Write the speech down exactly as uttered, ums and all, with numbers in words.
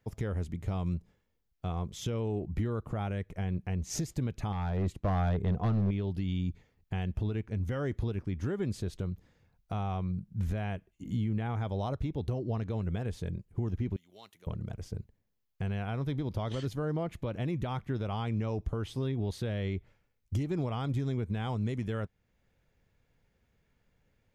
healthcare has become um, so bureaucratic and, and systematized by an unwieldy and politic and very politically driven system um, that you now have a lot of people don't want to go into medicine who are the people you want to go into medicine. And I don't think people talk about this very much, but any doctor that I know personally will say, given what I'm dealing with now, and maybe they're at